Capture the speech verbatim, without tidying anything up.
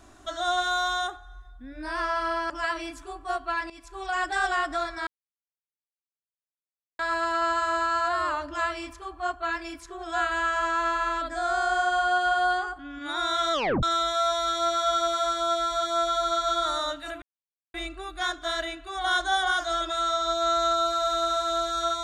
Na hlavičku popaničku lado lado na hlavičku popaničku lado na grbinku kantarinku lado lado na